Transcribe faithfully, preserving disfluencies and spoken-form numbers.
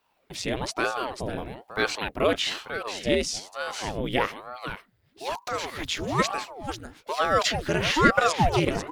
Всем осталось, да? Пошли прочь. Здесь живу я. Я тоже хочу. Можно? Можно? Я очень хорошо проскочил.